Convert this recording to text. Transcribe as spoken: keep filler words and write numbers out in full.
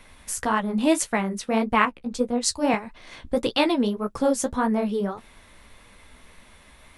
Scott and his friends ran back into their square, but the enemy were close upon their heel.